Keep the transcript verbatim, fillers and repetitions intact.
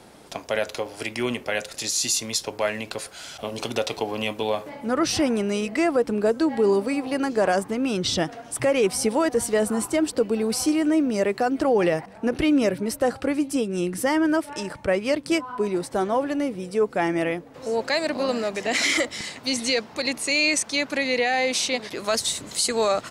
Там порядка в регионе, порядка тридцати семи стобальников. Никогда такого не было. Нарушений на ЕГЭ в этом году было выявлено гораздо меньше. Скорее всего, это связано с тем, что были усилены меры контроля. Например, в местах проведения экзаменов и их проверки были установлены видеокамеры. О, камер было много, да? Везде полицейские, проверяющие. У вас всего